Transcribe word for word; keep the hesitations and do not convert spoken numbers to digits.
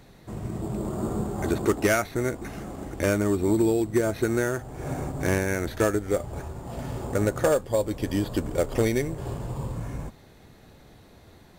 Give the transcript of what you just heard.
I just put gas in it, and there was a little old gas in there, and I started it up. And the car probably could use to, uh, cleaning.